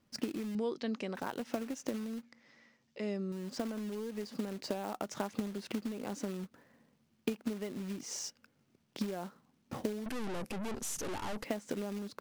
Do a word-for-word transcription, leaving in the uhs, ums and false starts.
måske imod den generelle folkestemning. Øhm, så er man modig, hvis man tør at træffe nogle beslutninger, som ikke nødvendigvis giver proto eller gevinst eller afkast, eller hvad man